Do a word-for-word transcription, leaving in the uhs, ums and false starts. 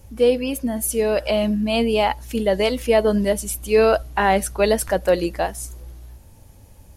Davis nació en Media, Filadelfia, donde asistió a escuelas católicas.